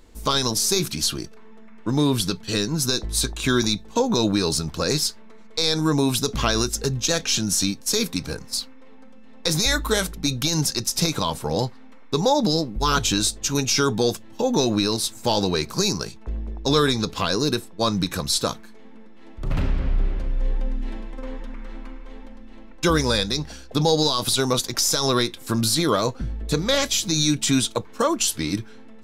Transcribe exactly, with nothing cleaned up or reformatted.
Final Safety Sweep removes the pins that secure the pogo wheels in place and removes the pilot's ejection seat safety pins. As the aircraft begins its takeoff roll, the mobile watches to ensure both pogo wheels fall away cleanly, alerting the pilot if one becomes stuck. During landing, the mobile officer must accelerate from zero to match the U two's approach speed